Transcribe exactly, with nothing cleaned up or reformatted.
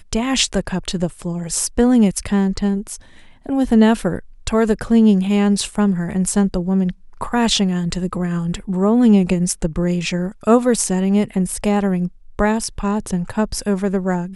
dashed the cup to the floor, spilling its contents, and with an effort tore the clinging hands from her and sent the woman crashing onto the ground, rolling against the brazier, oversetting it and scattering brass pots and cups over the rug.